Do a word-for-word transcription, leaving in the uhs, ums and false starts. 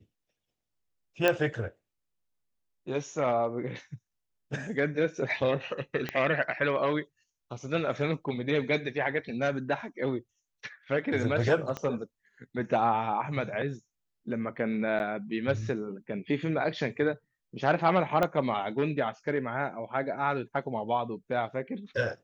فيها فكره. يسا بجد. بجد يسا الحوار الحوار حلو قوي. خاصة الأفلام الكوميدية بجد في حاجات منها بتضحك قوي. فاكر المشهد بجد. أصلا بت- بتاع أحمد عز لما كان آه، بيمثل، كان في فيلم أكشن كده، مش عارف عمل حركة مع جندي عسكري معاه أو حاجة، قعدوا يضحكوا مع بعض وبتاع، فاكر؟